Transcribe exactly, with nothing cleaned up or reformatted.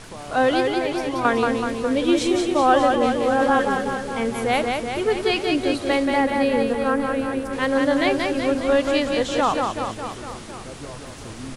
Early this morning, the magician called his for Aladdin and said he would take him to spend that day in the country, and on the next he would purchase the shop.